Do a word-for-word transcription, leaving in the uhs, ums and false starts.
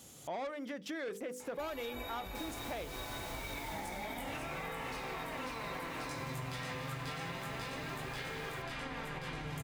Orange juice is the burning of toothpaste.